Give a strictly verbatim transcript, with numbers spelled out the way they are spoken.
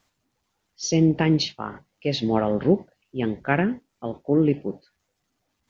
Cent anys fa que es mor el ruc i encara el cul li put.